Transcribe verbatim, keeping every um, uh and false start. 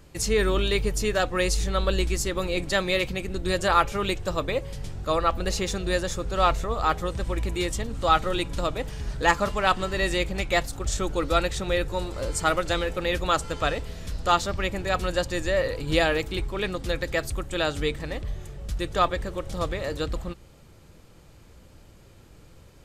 Role লিখেছি, তারপর registration number লিখেছি এবং এক্সাম ইয়ার এখানে কিন্তু দুই হাজার আঠারো লিখতে হবে, কারণ আপনাদের সেশন দুই হাজার সতেরো আঠারো আঠারোতে পরীক্ষা দিয়েছেন, তো আঠারো লিখতে হবে। লেখার পরে আপনাদের এই যে এখানে ক্যাপস কোড শো করবে, অনেক সময় এরকম সার্ভার জ্যামের কারণে এরকম আসতে পারে। তো আসার পর এখান থেকে আপনারা জাস্ট এই যে হিয়ারে ক্লিক করলে নতুন একটা ক্যাপস কোড চলে আসবে এখানে। তো একটু অপেক্ষা করতে হবে যতক্ষণ